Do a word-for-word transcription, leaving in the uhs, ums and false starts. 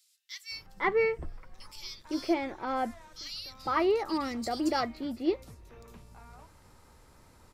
ever, you can uh, buy it on w dot g g.